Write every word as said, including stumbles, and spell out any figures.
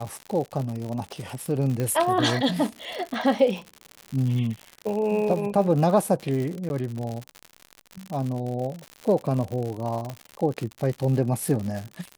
あ、福岡のような気がするんですけど、ああ、はい。うん、う多分、ーん。多分長崎よりも、あの、福岡の方が飛行機いっぱい飛んでますよね。